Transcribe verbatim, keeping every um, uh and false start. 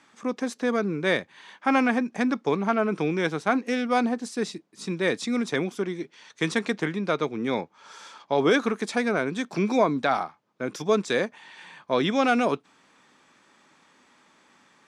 프로 테스트 해봤는데 하나는 핸, 핸드폰, 하나는 동네에서 산 일반 헤드셋인데 친구는 제 목소리 괜찮게 들린다더군요. 어, 왜 그렇게 차이가 나는지 궁금합니다. 두 번째, 어, 이번 화는 어,